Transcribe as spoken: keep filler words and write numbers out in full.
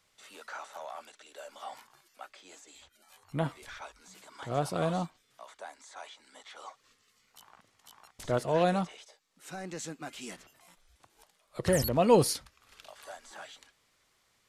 Vier K V A-Mitglieder im Raum. Markier sie. Na, wir schalten sie gemeinsam da ist einer. Auf dein Zeichen, Mitchell. Da ist auch einer. Feinde sind markiert. Okay, dann mal los. Auf dein Zeichen.